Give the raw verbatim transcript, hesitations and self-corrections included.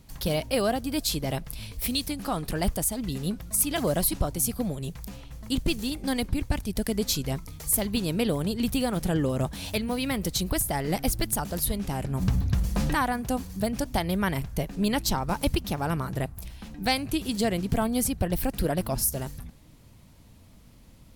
È ora di decidere. Finito incontro Letta-Salvini, si lavora su ipotesi comuni. Il P D non è più il partito che decide. Salvini e Meloni litigano tra loro e il Movimento cinque Stelle è spezzato al suo interno. Taranto, ventottenne in manette, minacciava e picchiava la madre. venti i giorni di prognosi per le fratture alle costole.